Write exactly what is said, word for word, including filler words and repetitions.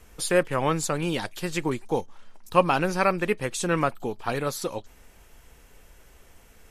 바이러스의 병원성이 약해지고 있고 더 많은 사람들이 백신을 맞고 바이러스 억